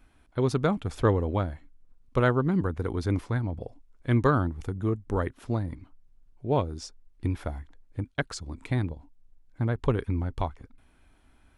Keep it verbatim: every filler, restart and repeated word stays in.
I was about to throw it away, but I remembered that it was inflammable and burned with a good bright flame, was, in fact, an excellent candle, and I put it in my pocket.